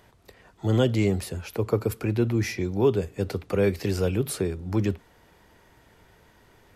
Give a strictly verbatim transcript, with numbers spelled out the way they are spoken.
Мы надеемся, что, как и в предыдущие годы, этот проект резолюции будет